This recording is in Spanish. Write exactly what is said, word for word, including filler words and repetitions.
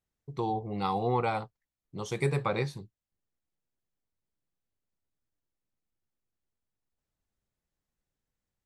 una hora, no sé qué te parece.